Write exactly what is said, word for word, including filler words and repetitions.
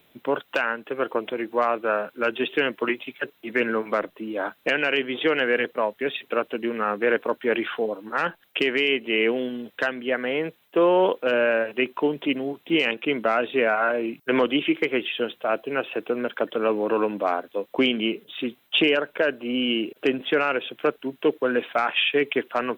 importante per quanto riguarda la gestione politica attiva in Lombardia. È una revisione vera e propria, si tratta di una vera e propria riforma che vede un cambiamento eh, dei contenuti anche in base alle modifiche che ci sono state in assetto del mercato del lavoro lombardo. Quindi si cerca di attenzionare soprattutto quelle fasce che fanno